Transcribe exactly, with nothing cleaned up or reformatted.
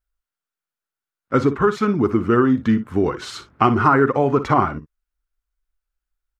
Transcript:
As a person with a very deep voice, I'm hired all the time.